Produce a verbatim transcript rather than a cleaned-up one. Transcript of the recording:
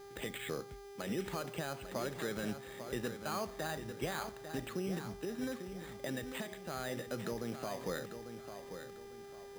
picture. My new podcast, Product Driven, is about that gap between the business and the tech side of building software.